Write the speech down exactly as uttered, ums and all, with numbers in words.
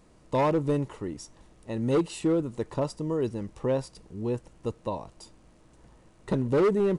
thought of increase, and make sure that the customer is impressed with the thought. Convey the